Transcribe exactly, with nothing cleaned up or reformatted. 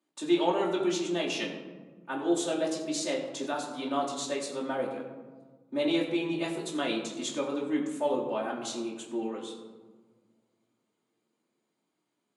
to the honour of the British nation, and also let it be said to that of the United States of America, many have been the efforts made to discover the route followed by our missing explorers.